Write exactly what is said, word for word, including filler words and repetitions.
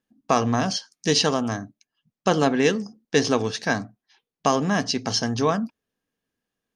Pel març, deixa-la anar; per l'abril, ves-la a buscar; pel maig i per Sant Joan...